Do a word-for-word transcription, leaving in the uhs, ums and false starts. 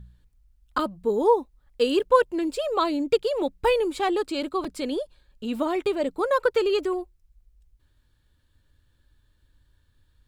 అబ్బో! ఎయిర్పోర్ట్ నుంచి మా ఇంటికి ముప్పై నిమిషాల్లో చేరుకోవచ్చని ఇవాల్టి వరకు నాకు తెలియదు.